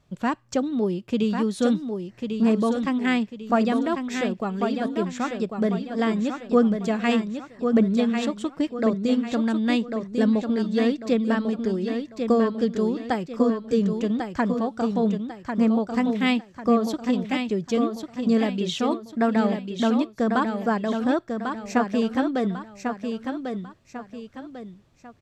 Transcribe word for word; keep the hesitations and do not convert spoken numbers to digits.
pháp chống muỗi khi đi du xuân. Ngày bốn tháng hai, Phó Giám đốc Sở Quản lý và Kiểm soát Dịch bệnh là Nhất Quân cho hay, bệnh nhân sốt xuất huyết đầu tiên trong năm nay là một nữ giới trên ba mươi tuổi. Cô cư trú tại khu Tiền Trấn, thành phố Cao Hùng. Ngày một tháng hai, cô xuất hiện các triệu chứng như là bị sốt, đau đầu, đau nhức cơ bắp và đau khớp. Sau khi khám bệnh, sau khi khám bệnh, sau khi khám bệnh.